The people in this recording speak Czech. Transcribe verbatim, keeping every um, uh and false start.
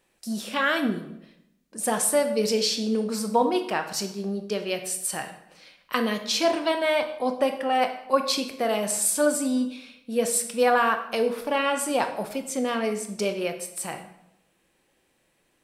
Kýcháním zase vyřeší nux vomica v ředění devět C. A na červené oteklé oči, které slzí, je skvělá Euphrasia officinalis devět C.